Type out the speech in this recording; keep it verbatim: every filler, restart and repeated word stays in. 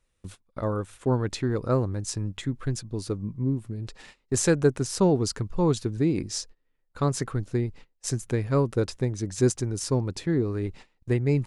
our four material elements and two principles of movement, it said that the soul was composed of these. Consequently, since they held that things exist in the soul materially, they maintained